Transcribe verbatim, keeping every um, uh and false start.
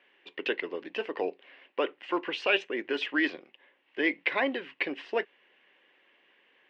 is particularly difficult, but for precisely this reason. They kind of conflict.